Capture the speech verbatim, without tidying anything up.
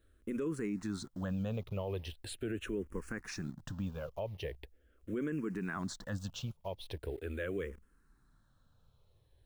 In those ages, when men acknowledged spiritual perfection to be their object, women were denounced as the chief obstacle in their way.